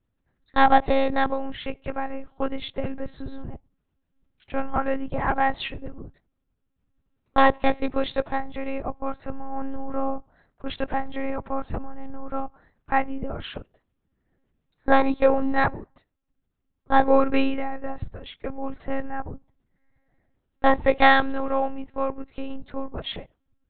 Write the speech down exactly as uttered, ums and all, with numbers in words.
البته نه به اون شکل که برای خودش دل بسوزونه، چون حالا دیگه عوض شده بود. بعد کسی پشت پنجره آپارتمان نورا پشت پنجره آپارتمان نورا پدیدار شد. زنی که اون نبود و گربه‌ای در دست داشت که ولتر نبود. دست کم نورا امیدوار بود که اینطور باشه.